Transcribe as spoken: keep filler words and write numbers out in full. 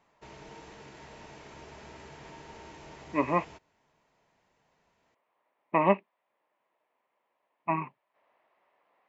Mhm, mhm, mhm.